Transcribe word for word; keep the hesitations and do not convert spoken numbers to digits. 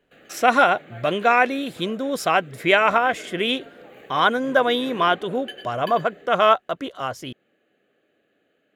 सः बङ्गालीहिन्दूसाध्व्याः श्री आनन्दमयीमातुः परमभक्तः अपि आसीत्।